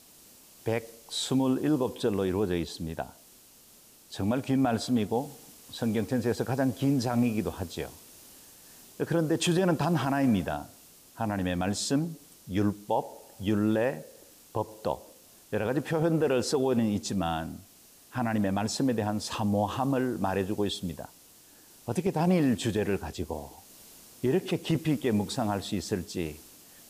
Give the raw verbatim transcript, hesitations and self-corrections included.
백이십칠 절로 이루어져 있습니다. 정말 긴 말씀이고 성경 전체에서 가장 긴 장이기도 하죠. 그런데 주제는 단 하나입니다. 하나님의 말씀, 율법, 율례, 법도 여러 가지 표현들을 쓰고는 있지만 하나님의 말씀에 대한 사모함을 말해주고 있습니다. 어떻게 단일 주제를 가지고 이렇게 깊이 있게 묵상할 수 있을지